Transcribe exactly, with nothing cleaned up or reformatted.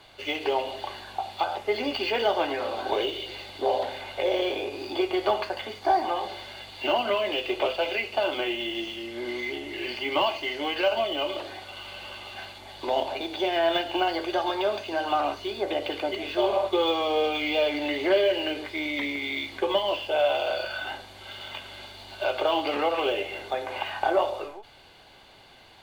Et donc, c'est lui qui jouait de la rognole. Oui. Bon. Et il était donc sacristain, non? Non, non, il n'était pas sacristain, mais il, le dimanche, il jouait de l'harmonium. Bon, et bien maintenant, il n'y a plus d'harmonium finalement, si, il y a bien quelqu'un qui joue. Donc, euh, il y a une jeune qui commence à, à prendre le relais. Oui. Alors, vous...